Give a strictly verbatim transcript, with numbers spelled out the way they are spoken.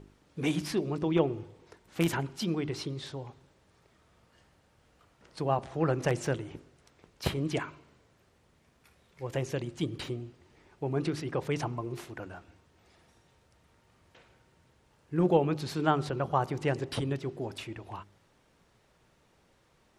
每一次我们都用非常敬畏的心说：“主啊，仆人在这里，请讲。我在这里静听。”我们就是一个非常蒙福的人。如果我们只是让神的话就这样子听了就过去的话，